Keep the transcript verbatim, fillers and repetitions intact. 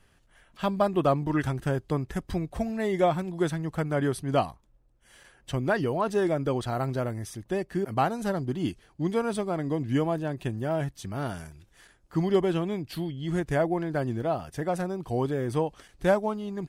한반도 남부를 강타했던 태풍 콩레이가 한국에 상륙한 날이었습니다. 전날 영화제에 간다고 자랑자랑했을 때 그 많은 사람들이 운전해서 가는 건 위험하지 않겠냐 했지만 그 무렵에 저는 주 이 회 대학원을 다니느라 제가 사는 거제에서 대학원이 있는